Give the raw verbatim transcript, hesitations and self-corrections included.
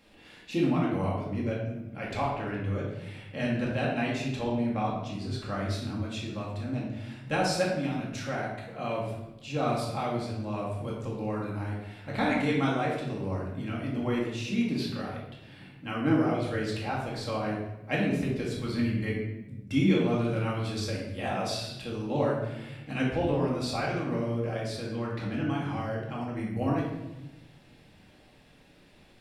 She didn't want to go out with me, but I talked her into it. And that night she told me about Jesus Christ and how much she loved him. And that set me on a track of just, I was in love with the Lord. And I, I kind of gave my life to the Lord, you know, in the way that she described. Now remember, I was raised Catholic, so I, I didn't think this was any big deal other than I was just saying yes to the Lord. And I pulled over on the side of the road. I said, Lord, come into my heart. I want to be born again.